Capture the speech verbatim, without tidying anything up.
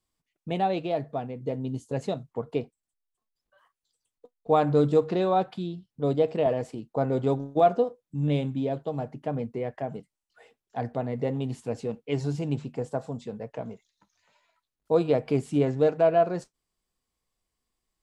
Me navegué al panel de administración. ¿Por qué? Cuando yo creo aquí, lo voy a crear así. Cuando yo guardo, me envía automáticamente acá, miren, al panel de administración. Eso significa esta función de acá, miren. Oiga, que si es verdad la respuesta,